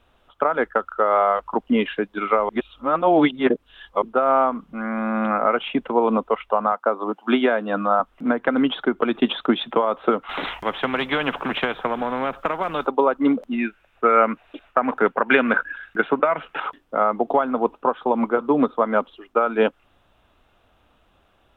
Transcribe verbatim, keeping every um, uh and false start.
Австралия, как крупнейшая держава на Новой Гире, да, рассчитывала на то, что она оказывает влияние на, на экономическую и политическую ситуацию во всем регионе, включая Соломоновы острова, но это было одним из э, самых проблемных государств. Э, буквально вот в прошлом году мы с вами обсуждали